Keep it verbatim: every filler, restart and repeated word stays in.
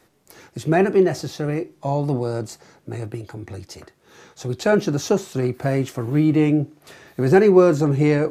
This may not be necessary, all the words may have been completed. So we turn to the S U S three page for reading. If there's any words on here